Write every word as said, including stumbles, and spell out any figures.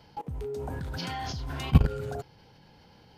Just breathe.